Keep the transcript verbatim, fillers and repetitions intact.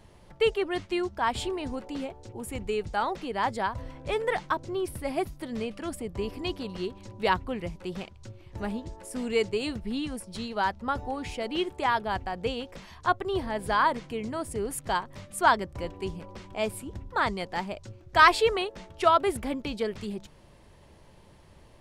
व्यक्ति की मृत्यु काशी में होती है, उसे देवताओं के राजा इंद्र अपनी सहस्त्र नेत्रों से देखने के लिए व्याकुल रहते हैं। वहीं सूर्य देव भी उस जीवात्मा को शरीर त्याग आता देख अपनी हजार किरणों से उसका स्वागत करते हैं, ऐसी मान्यता है। काशी में चौबीस घंटे जलती है